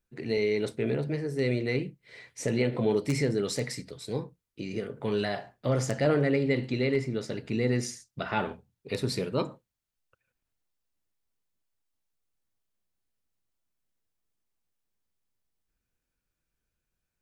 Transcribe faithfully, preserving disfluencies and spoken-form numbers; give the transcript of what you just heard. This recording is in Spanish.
eh, los primeros meses de mi ley salían como noticias de los éxitos, ¿no? Y dijeron, con la, ahora sacaron la ley de alquileres y los alquileres bajaron. ¿Eso es cierto?